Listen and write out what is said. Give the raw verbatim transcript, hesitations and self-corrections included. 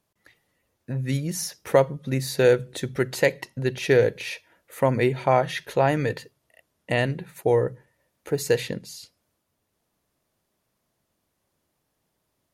These probably served to protect the church from a harsh climate and for processions.